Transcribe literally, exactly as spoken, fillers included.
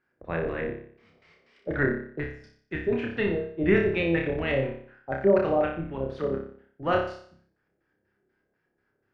Plainly. Agreed. It's it's interesting. It is a game they can win. I feel like a lot of people have sort of left